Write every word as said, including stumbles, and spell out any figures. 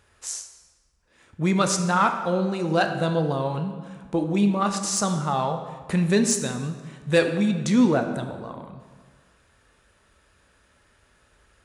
We must not only let them alone, but we must somehow convince them that we do let them alone.